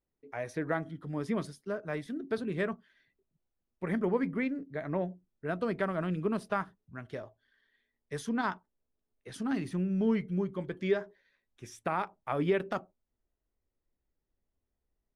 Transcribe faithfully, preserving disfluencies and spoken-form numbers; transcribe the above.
a ese ranking. Como decimos, es la, la edición de peso ligero. Por ejemplo, Bobby Green ganó, Renato Moicano ganó y ninguno está rankeado. Es una, es una división muy, muy competida que está abierta